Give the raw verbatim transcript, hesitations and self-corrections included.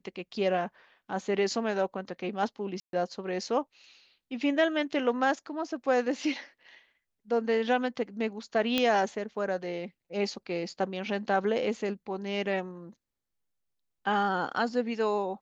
que quiera hacer eso, me he dado cuenta que hay más publicidad sobre eso. Y finalmente, lo más, ¿cómo se puede decir? Donde realmente me gustaría hacer fuera de eso, que es también rentable, es el poner, em, ah, has debido